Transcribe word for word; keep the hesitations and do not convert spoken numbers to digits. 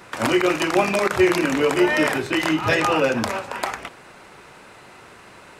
And we're going to do one more tune and we'll meet you at the C D table and